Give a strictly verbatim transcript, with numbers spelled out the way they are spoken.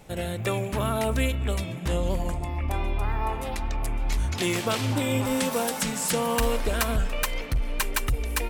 But I don't worry, no, no. Le bambini bati soda.